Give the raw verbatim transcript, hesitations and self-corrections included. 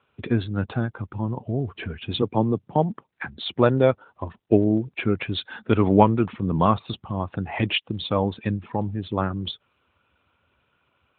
It is an attack upon all churches, upon the pomp and splendor of all churches that have wandered from the Master's path and hedged themselves in from his lambs.